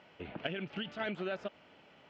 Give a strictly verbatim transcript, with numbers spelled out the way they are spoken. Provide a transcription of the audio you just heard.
I hit him three times with S L.